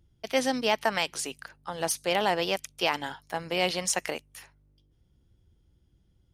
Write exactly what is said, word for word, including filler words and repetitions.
Aquest és enviat a Mèxic, on l'espera la vella Tatiana, també agent secret.